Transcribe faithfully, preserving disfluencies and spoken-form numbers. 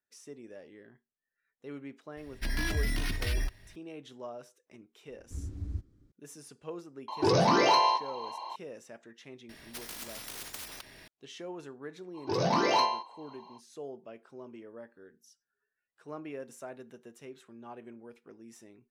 City that year. They would be playing with Blue Oyster Cult, Teenage Lust, and Kiss. This is supposedly Kiss's first show as Kiss after changing from Wicked Lester. The show was originally intended to be recorded and sold by Columbia Records. Columbia decided that the tapes were not even worth releasing,